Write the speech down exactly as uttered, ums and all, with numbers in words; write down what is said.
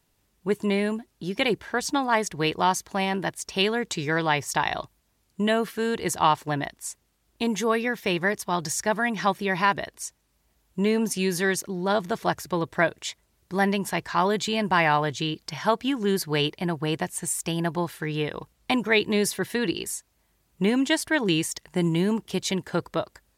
With Noom, you get a personalized weight loss plan that's tailored to your lifestyle. No food is off limits. Enjoy your favorites while discovering healthier habits. Noom's users love the flexible approach, blending psychology and biology to help you lose weight in a way that's sustainable for you. And great news for foodies. Noom just released the Noom Kitchen Cookbook,